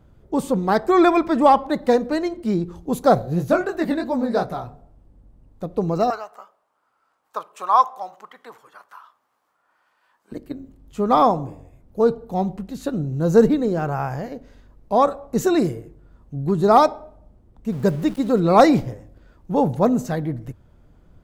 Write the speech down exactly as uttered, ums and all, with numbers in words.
उस micro level पे जो आपने कैंपेनिंग की उसका रिजल्ट देखने को मिल जाता, तब तो मज़ा आ जाता, तब चुनाव कॉम्पिटिटिव हो जाता। लेकिन चुनाव में कोई कंपटीशन नज़र ही नहीं आ रहा है और इसलिए गुजरात की गद्दी की जो लड़ाई है वो वन साइडेड दिख